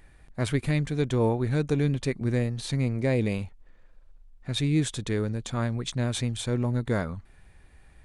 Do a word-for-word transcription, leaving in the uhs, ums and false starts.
As we came to the door, we heard the lunatic within singing gaily, as he used to do in the time which now seems so long ago.